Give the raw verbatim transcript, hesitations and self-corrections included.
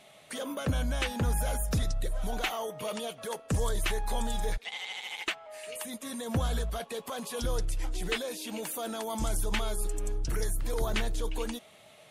Kuyambana naye no zaskid. Monga auba mia dope boys, they call me the Sintine mwale pate pancheloti. Chibeleshi mufana wa mazo mazo. Presde wanachokoni